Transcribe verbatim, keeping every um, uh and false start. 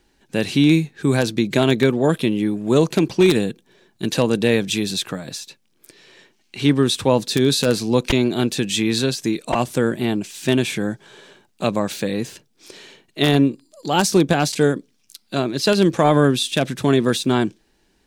that he who has begun a good work in you will complete it until the day of Jesus Christ. Hebrews twelve two says, looking unto Jesus, the author and finisher of our faith. And lastly, Pastor, um, it says in Proverbs chapter twenty, verse nine,